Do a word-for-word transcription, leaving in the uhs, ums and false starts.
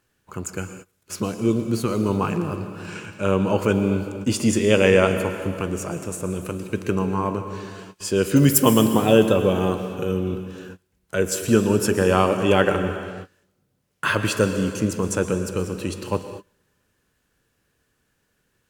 Ganz geil. Müssen wir, irgend, müssen wir irgendwann mal einladen. Ähm, auch wenn ich diese Ära ja einfach aufgrund meines Alters dann einfach nicht mitgenommen habe. Ich äh, fühle mich zwar manchmal alt, aber ähm, als vierundneunziger Jahr, Jahrgang habe ich dann die Klinsmann-Zeit bei den Spurs natürlich trotz